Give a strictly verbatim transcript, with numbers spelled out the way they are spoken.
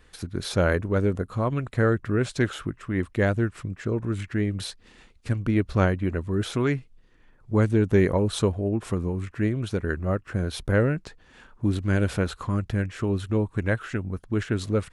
to decide whether the common characteristics which we have gathered from children's dreams can be applied universally, whether they also hold for those dreams that are not transparent, whose manifest content shows no connection with wishes left